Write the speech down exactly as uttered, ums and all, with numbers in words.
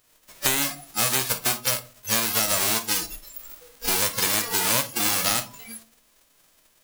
tem a audiência pública realizada ontem, o requerimento do nosso mandato,